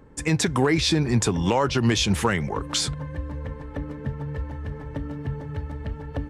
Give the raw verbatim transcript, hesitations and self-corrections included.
integration into larger mission frameworks.